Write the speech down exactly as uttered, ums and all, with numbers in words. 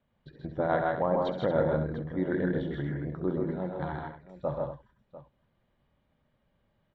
is in fact widespread in the computer industry, including compact stuff.